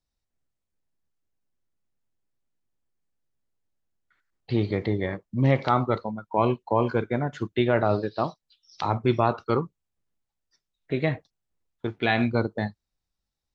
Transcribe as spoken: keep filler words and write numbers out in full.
ठीक है ठीक है, मैं एक काम करता हूँ, मैं कॉल कॉल करके ना छुट्टी का डाल देता हूँ। आप भी बात करो। ठीक है, फिर प्लान करते हैं।